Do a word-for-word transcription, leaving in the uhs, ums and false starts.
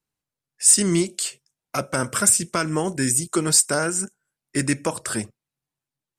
Simic a peint principalement des iconostases et des portraits.